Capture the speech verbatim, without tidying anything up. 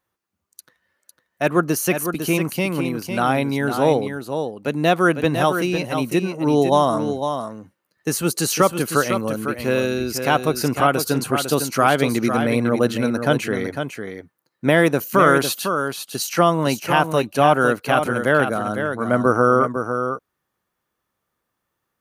Edward the Sixth Edward became the Sixth king became when he was king nine, was years, nine old, years old, but never had, but been, never healthy, had been healthy, and he didn't, and rule, he didn't long. rule long. This was disruptive, this was disruptive for, England for because, because Catholics and Protestants, Catholics and Protestants were still striving to be the main religion in the country. Mary the First, the strongly Catholic daughter of Catherine of Aragon, remember her, remember her